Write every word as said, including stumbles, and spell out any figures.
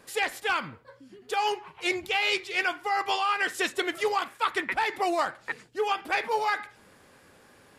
system. Don't engage in a verbal honor system if you want fucking paperwork. You want paperwork?